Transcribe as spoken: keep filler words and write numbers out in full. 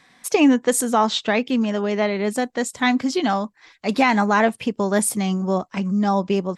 that this is all striking me the way that it is at this time, because, you know, again, a lot of people listening will, I know, be able